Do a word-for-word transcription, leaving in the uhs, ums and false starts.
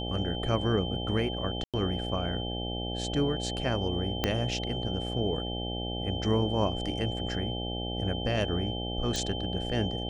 Under cover of a great artillery fire, Stuart's cavalry dashed into the fort and drove off the infantry and a battery posted to defend it.